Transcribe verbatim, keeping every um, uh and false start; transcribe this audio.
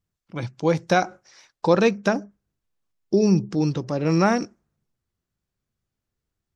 Respuesta correcta. Un punto para Hernán